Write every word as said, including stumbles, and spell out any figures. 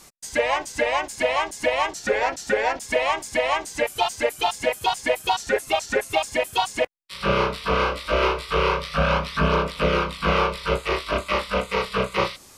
Stand, stand, stand, stand, stand, stand, stand, stand, stand.